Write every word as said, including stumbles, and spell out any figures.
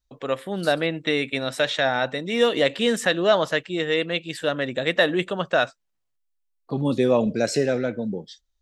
profundamente que nos haya atendido y a quien saludamos aquí desde M X Sudamérica. ¿Qué tal, Luis? ¿Cómo estás? ¿Cómo te va? Un placer hablar con vos.